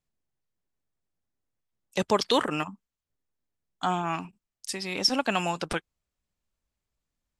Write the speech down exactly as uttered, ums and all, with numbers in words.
Es por turno. Ah, sí, sí, eso es lo que no me gusta.